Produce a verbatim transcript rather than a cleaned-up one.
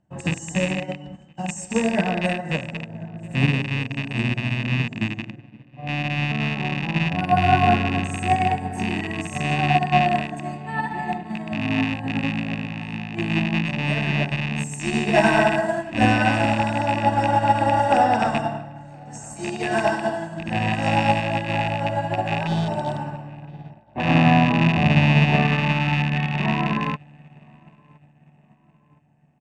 To say, I swear I'll never fool you. Oh, I said to say, take my hand and see ya now, see ya now.